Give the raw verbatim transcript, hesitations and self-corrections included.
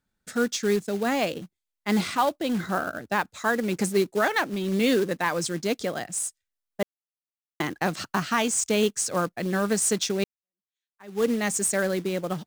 her truth away and helping her, that part of me, because the grown-up me knew that that was ridiculous. But of a high stakes or a nervous situation, I wouldn't necessarily be able to